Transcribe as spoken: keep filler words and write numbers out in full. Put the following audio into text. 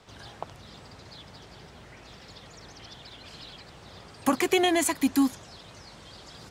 ¿Por qué tienen esa actitud?